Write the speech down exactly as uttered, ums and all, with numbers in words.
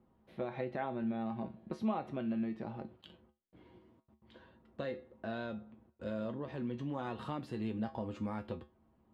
فحيتعامل معاهم، بس ما أتمنى إنه يتأهل. طيب آه آه نروح المجموعة الخامسة اللي هي من أقوى مجموعات